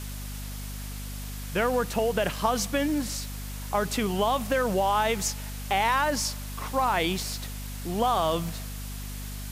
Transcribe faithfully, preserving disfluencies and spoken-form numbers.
There we're told that husbands are to love their wives as Christ loved